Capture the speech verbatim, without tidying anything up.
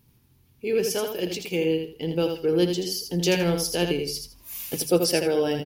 He was self-educated in both religious and general studies and spoke several languages.